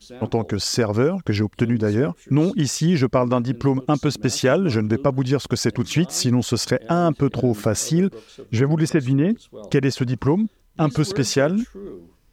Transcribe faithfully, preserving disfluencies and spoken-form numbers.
en tant que serveur, que j'ai obtenu d'ailleurs. Non, ici, je parle d'un diplôme un peu spécial. Je ne vais pas vous dire ce que c'est tout de suite, sinon ce serait un peu trop facile. Je vais vous laisser deviner quel est ce diplôme un peu spécial.